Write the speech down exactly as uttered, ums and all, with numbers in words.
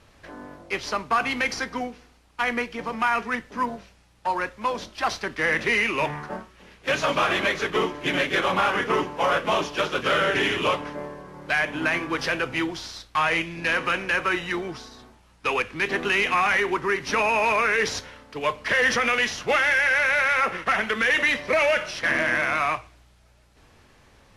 If somebody makes a goof, I may give a mild reproof, or at most just a dirty look. If somebody makes a goof, he may give a mild reproof, or at most just a dirty look. Bad language and abuse I never, never use, though admittedly I would rejoice to occasionally swear and maybe throw a chair.